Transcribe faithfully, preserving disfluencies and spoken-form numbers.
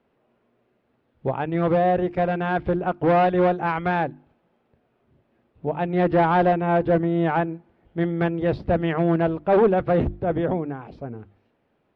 وأن يبارك لنا في الأقوال والأعمال، وأن يجعلنا جميعا ممن يستمعون القول فيتبعون أحسنه.